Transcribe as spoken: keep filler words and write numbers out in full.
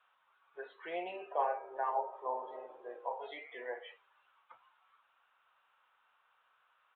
The screening car now flows in the opposite direction.